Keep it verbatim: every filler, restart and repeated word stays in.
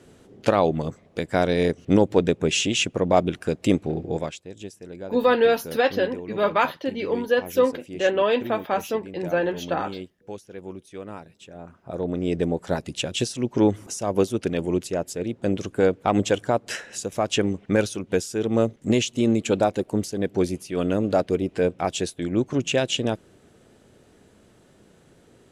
traumă pe care nu o pot depăși și probabil că timpul o va șterge este legat de Gouverneur Stratton überwachte die Umsetzung der neuen Verfassung in seinem Staat. Post-revoluționare, cea a României democratice. Acest lucru s-a văzut în evoluția țării pentru că am încercat să facem mersul pe sârmă, neștiind niciodată cum să ne poziționăm datorită acestui lucru, ceea ce ne-a